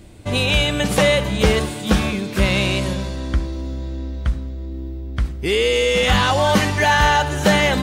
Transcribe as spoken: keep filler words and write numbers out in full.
him and said, yes, you can. Yeah, I wanna drive the Zamboni.